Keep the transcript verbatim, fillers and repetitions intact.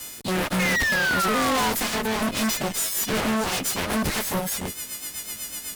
You are creating interests, your own lives, your own preferences.